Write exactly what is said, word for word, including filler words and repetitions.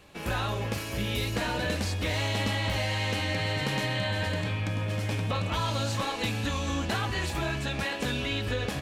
Vrouw die ik wel eens ken. Want alles wat ik doe, dat is flirten met de liefde.